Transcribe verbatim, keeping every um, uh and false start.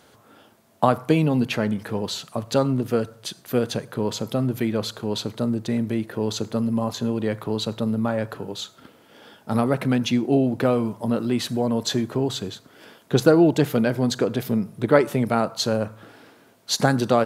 I've been on the training course, I've done the Vert Vertec course, I've done the V DOS course, I've done the D and B course, I've done the Martin Audio course, I've done the Mayer course. And I recommend you all go on at least one or two courses, because they're all different, everyone's got different... The great thing about uh, standardised